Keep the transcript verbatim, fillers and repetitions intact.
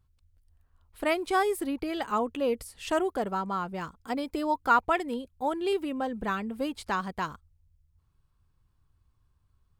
Franchise retail outlets શરૂ કરવામાં આવ્યા અને તેઓ કાપડની 'ઓન્લી વિમલ' બ્રાન્ડ વેચતા હતા.